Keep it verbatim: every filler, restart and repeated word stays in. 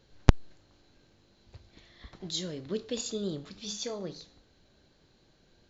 джой будь посильней будь веселой